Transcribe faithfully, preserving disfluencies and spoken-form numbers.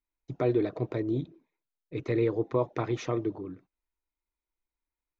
Le siège principal de la compagnie était l'aéroport Paris-Charles de Gaulle.